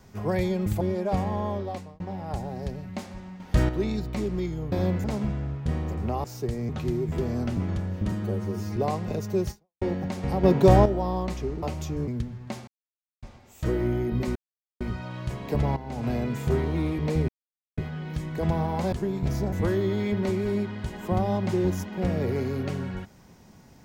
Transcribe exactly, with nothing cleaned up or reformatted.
praying for it all of my life. Please give me a ransom for not saying give in, cause as long as there's hope, I will go on to my tune. Free me, come on and free me, come on and free, free me from this pain.